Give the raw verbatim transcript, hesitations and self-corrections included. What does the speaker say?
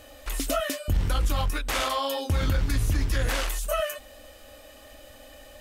Now drop it down and let me see your hips.